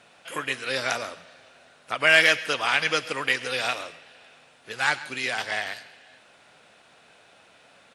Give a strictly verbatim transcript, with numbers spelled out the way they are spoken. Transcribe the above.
எதிர்காலம், தமிழகத்து வாணிபத்தினுடைய எதிர்காலம் வினாக்குறியாக